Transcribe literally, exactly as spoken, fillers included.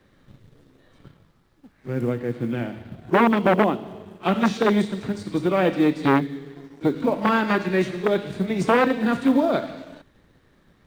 Where do I go from there? Rule number one, I'm going to show you some principles that I adhere to that got my imagination working for me so I didn't have to work.